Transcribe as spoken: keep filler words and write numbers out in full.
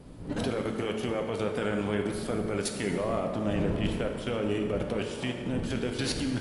która wykroczyła poza teren województwa lubelskiego, a to najlepiej świadczy o jej wartości. No i przede wszystkim